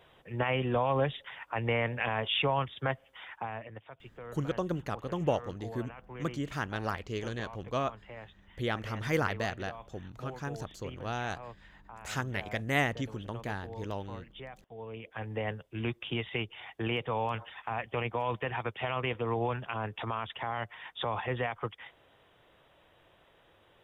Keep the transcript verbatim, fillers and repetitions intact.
Neil Lawrence and then uh, Sean Smith uh, in the fifty-third คุณก็ต้องกำกับก็ต้องบอกผมดิคือเมื่อกี้ผ่านมาหลายเทคแล้วเนี่ยผมก็พยายามทำให้หลายแบบแหละผมค่อนข้างสับสนว่าทางไหนกันแน่ที่คุณต้องการคือลอง and then Luke Casey later on uh, Donegal did have a penalty of their own and Tomas Carr saw his effort